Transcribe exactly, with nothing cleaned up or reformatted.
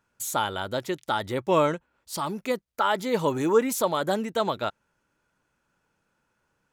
सालादाचें ताजेपण सामकें ताजे हवेवरी समाधान दिता म्हाका.